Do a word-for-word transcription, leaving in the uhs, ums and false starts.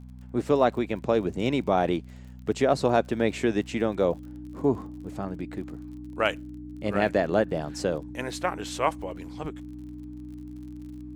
We feel like we can play with anybody, but you also have to make sure that you don't go, whew, we finally beat Cooper. Right. And right. have that letdown. So. And it's not just softball. I mean, Lubbock